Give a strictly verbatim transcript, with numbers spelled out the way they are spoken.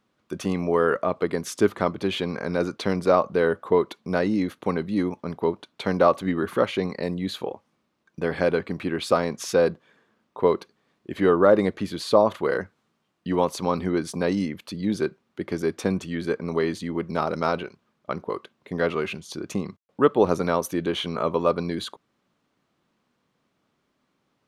The team were up against stiff competition, and as it turns out, their, quote, naive point of view, unquote, turned out to be refreshing and useful. Their head of computer science said, quote, if you are writing a piece of software, you want someone who is naive to use it because they tend to use it in ways you would not imagine, unquote. Congratulations to the team. Ripple has announced the addition of eleven new schools.